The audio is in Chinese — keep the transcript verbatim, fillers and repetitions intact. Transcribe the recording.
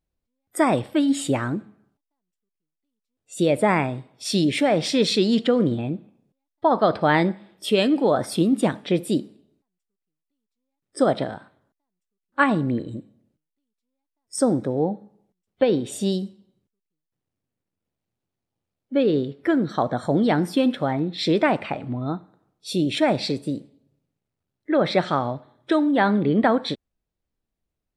再飞翔，写在许帅逝世一周年，报告团全国巡讲之际。作者艾敏，诵读贝西。为更好地弘扬宣传时代楷模许帅事迹，落实好中央领导指